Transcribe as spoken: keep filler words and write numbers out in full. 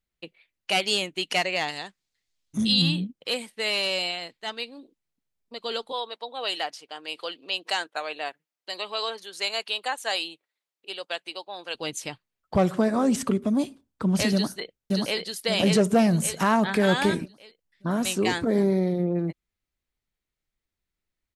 caliente y cargada. Y Ujú. este también me coloco, me pongo a bailar, chica, me, col- me encanta bailar. Tengo el juego de Just Dance aquí en casa y, y lo practico con frecuencia. ¿Cuál juego? Discúlpame. ¿Cómo se El llama? Just, Da- ¿Llama? el Just El Dance, Just Dance. Ah, ok, ok. ajá, Ah, me encanta. súper.